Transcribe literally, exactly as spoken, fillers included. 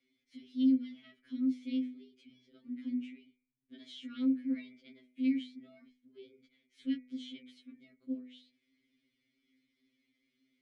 so he would have come safely to his own country. But a strong current and a fierce north wind swept the ships from their course.